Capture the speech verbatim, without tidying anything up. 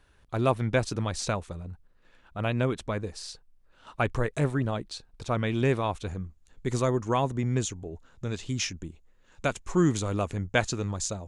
I love him better than myself, Ellen, and I know it by this. I pray every night that I may live after him, because I would rather be miserable than that he should be. That proves I love him better than myself.